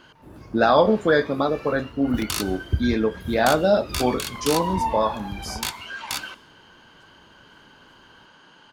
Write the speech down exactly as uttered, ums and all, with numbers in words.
La obra fue aclamada por el público y elogiada por Jonas Bohms.